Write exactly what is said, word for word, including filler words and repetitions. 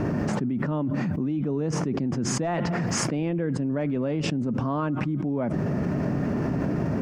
to become legalistic and to set standards and regulations upon people who have